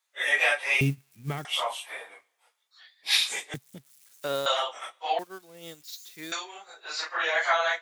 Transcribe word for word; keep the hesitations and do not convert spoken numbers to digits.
They got a Microsoft Stand. uh, Borderlands two is a pretty iconic